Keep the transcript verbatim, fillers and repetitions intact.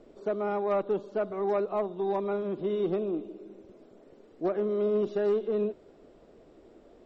السماوات السبع والأرض ومن فيهن وإن من شيء